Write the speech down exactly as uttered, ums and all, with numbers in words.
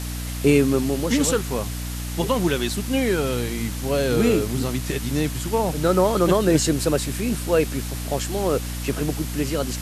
Et moi, moi, Une seule fois. Pourtant, vous l'avez soutenu, euh, il pourrait euh, oui. vous inviter à dîner plus souvent. Non, non, non, non, mais ça m'a suffi une fois. Et puis, franchement, euh, j'ai pris beaucoup de plaisir à discuter.